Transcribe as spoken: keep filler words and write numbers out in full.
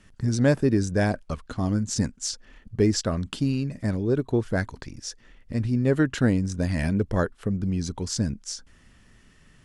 His method is that of common sense, based on keen analytical faculties, and he never trains the hand apart from the musical sense.